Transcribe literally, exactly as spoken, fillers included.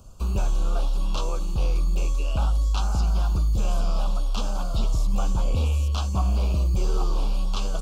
Nothing like the morning, nigga. See, I'm a gun, I get this money. My name is